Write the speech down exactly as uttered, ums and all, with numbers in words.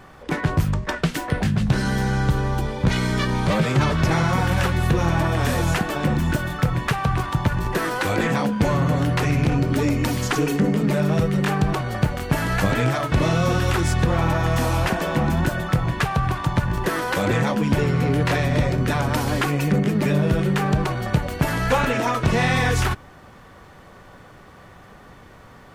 Funny how time flies. Funny how one thing leads to another. Funny how mothers cry. Funny how we live and die in the gutter. Funny how cash